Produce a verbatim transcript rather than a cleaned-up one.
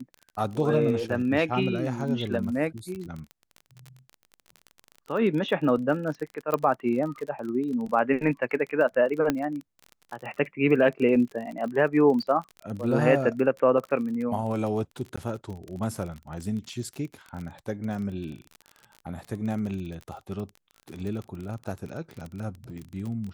على الدغري انا مش ولما مش هعمل اي اجي حاجه غير مش لما لما الفلوس اجي تتلم. طيب ماشي، احنا قدامنا سكة اربع ايام كده حلوين، وبعدين انت كده كده تقريبا يعني هتحتاج تجيب الاكل امتى؟ يعني قبلها بيوم صح؟ ولا هي قبلها. التتبيلة بتقعد اكتر من ما يوم؟ هو لو انتوا اتفقتوا ومثلا وعايزين تشيز كيك، هنحتاج نعمل هنحتاج نعمل تحضيرات الليله كلها بتاعه الاكل قبلها ب- بيوم